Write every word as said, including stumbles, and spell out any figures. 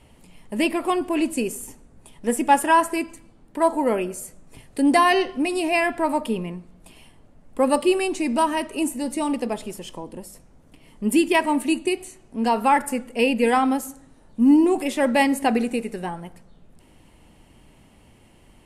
dhe i kërkon policisë dhe sipas rastit prokurorisë të ndalë me një herë provokimin. Provokimin që i bëhet institucionit të Bashkisë së Shkodrës. Nxitja e konfliktit nga varësit e Edi Ramës nuk i shërben stabilitetit të vendit.